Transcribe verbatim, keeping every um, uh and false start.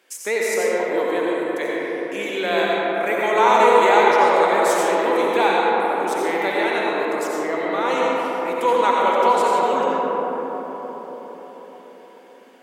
Stessa è poi ovviamente il regolare viaggio attraverso le novità della musica italiana, non le trascuriamo mai, ritorna a qualcosa di molto